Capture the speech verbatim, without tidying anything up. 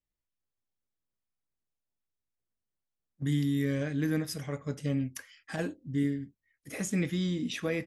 بيقلدوا نفس الحركات يعني؟ هل بي... بتحس ان في شويه